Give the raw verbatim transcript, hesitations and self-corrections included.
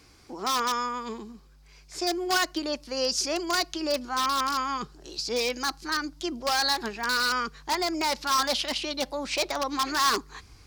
Vent, c'est moi qui l'ai fait, c'est moi qui les vends, et c'est ma femme qui boit l'argent. Allez, venez, le chercher des couchettes à vos mamans.